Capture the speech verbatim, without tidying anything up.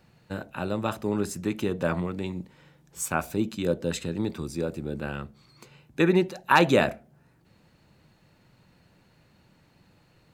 الان وقت اون رسیده که در مورد این صفحه‌ای که یادداشت کردیم یه توضیحاتی بدم. ببینید اگر